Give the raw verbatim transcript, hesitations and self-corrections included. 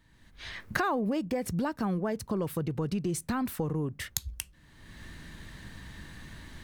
Cow wey get black and white color for the body dey stand for road.